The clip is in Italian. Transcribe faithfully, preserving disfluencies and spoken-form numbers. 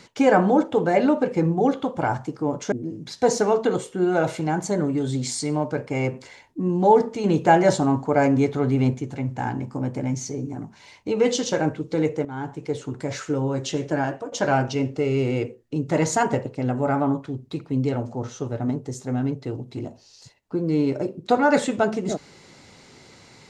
che era molto bello perché è molto pratico, cioè spesse volte lo studio della finanza è noiosissimo perché molti in Italia sono ancora indietro di venti trenta anni, come te la insegnano. Invece c'erano tutte le tematiche sul cash flow, eccetera, e poi c'era gente interessante perché lavoravano tutti, quindi era un corso veramente estremamente utile. Quindi eh, tornare sui banchi di